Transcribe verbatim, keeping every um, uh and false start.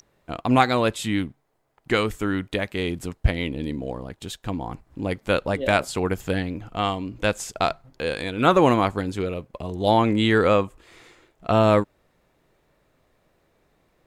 I'm not going to let you go through decades of pain anymore. Like, just come on. Like that, like yeah. that sort of thing. Um, that's, uh, and another one of my friends who had a, a long year of, uh,